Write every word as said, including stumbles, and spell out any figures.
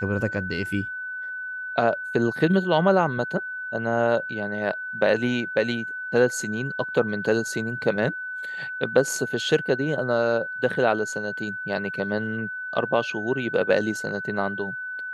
خبرتك قد ايه فيه؟ آه، في خدمة العملاء عامة، أنا يعني بقالي بقالي ثلاث سنين، أكتر من ثلاث سنين كمان. بس في الشركة دي أنا داخل على سنتين، يعني كمان أربع شهور يبقى بقالي سنتين عندهم.